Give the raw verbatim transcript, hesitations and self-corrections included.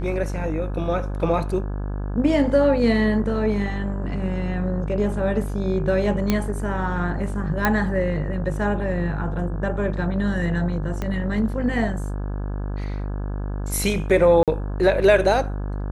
Bien, gracias a Dios. ¿Cómo vas, cómo vas tú? Bien, todo bien, todo bien. Em, quería saber si todavía tenías esa- esas ganas de, de empezar eh, a transitar por el camino de la meditación y el mindfulness. Sí, pero la, la verdad